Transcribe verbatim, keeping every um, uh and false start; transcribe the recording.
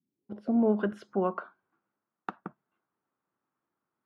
zu Moritzburg.